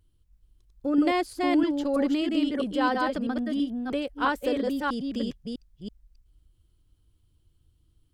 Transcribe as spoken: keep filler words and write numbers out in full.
उ'न्नै स्कूल छोड़ने दी इजाजत मंगी ते हासल बी कीती।